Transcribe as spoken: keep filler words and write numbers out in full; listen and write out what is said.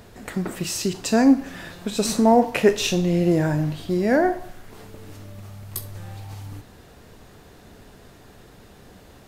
Comfy seating. There's a small kitchen area in here.